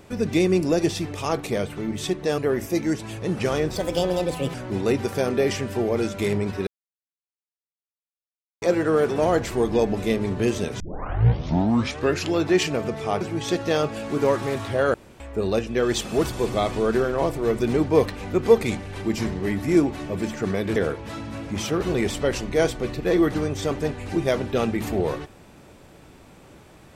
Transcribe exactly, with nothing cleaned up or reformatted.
The Gaming Legacy Podcast, where we sit down with figures and giants of the gaming industry who laid the foundation for what is gaming today. Editor-at-large for a global gaming business. For a special edition of the podcast, we sit down with Art Mantara, the legendary sportsbook operator and author of the new book, The Bookie, which is a review of his tremendous career. He's certainly a special guest, but today we're doing something we haven't done before.